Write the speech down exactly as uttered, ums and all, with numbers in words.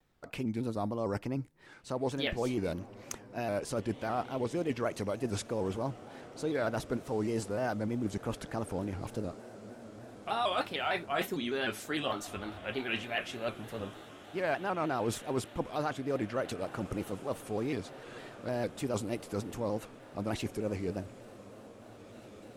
Kingdoms of Amalur Reckoning. So I was an yes. employee then. Uh, so I did that. I was the only director, but I did the score as well. So yeah, and I spent four years there, and then we moved across to California after that. Oh, okay. I, I thought you were freelance for them. I didn't realise you were actually working for them. Yeah, no, no, no. I was I was, I was actually the only director of that company for well for four years, uh, two thousand eight to two thousand twelve, and then I shifted over here then.